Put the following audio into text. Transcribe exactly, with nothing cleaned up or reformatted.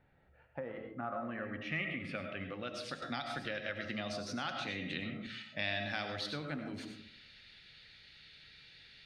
hey, not only are we changing something, but let's for, not forget everything else that's not changing and how we're still going to move